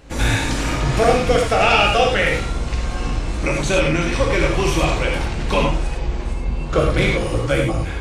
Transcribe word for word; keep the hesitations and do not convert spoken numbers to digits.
Pronto estará a tope. Profesor, nos dijo que lo puso a prueba. ¿Cómo? Conmigo, Damon.